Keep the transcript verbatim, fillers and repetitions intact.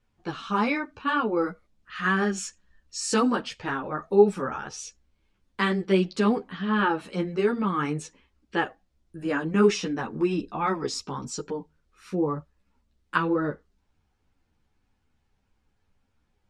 The higher power has so much power over us, and they don't have in their minds that the notion that we are responsible for our